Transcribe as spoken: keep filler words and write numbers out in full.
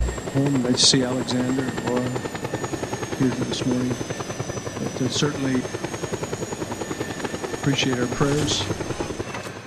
home. Nice to see Alexander Laura here this morning. But uh, certainly appreciate our prayers